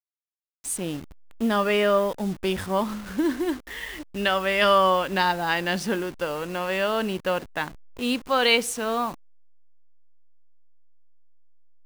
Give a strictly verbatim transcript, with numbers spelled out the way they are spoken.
Sí, no veo un pijo, no veo nada en absoluto, no veo ni torta. Y por eso